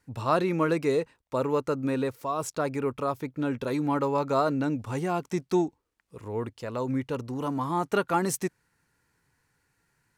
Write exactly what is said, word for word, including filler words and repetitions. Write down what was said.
ಭಾರಿ ಮಳೆಗೆ ಪರ್ವತದ್ಮೇಲೆ ಫಾಸ್ಟ್ ಆಗಿರೋ ಟ್ರಾಫಿಕ್ನಲ್ ಡ್ರೈವ್ ಮಾಡೋವಾಗ ನಂಗ್ ಭಯ ಆಗ್ತಿತ್ತು. ರೋಡ್ ಕೆಲವ್ ಮೀಟರ್ ದೂರ ಮಾತ್ರ ಕಾಣಿಸ್ತಿತ್ತು.